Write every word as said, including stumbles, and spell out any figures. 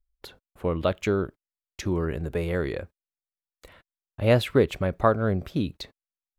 for a lecture tour in the Bay Area. I asked Rich, my partner in Peaked,